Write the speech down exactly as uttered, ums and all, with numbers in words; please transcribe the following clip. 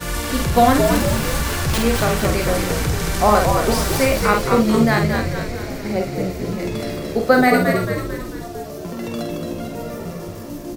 कि कौन ये कंफर्टेबल है और उससे आपको नींद आने हेल्प मिलती है। ऊपर मैंने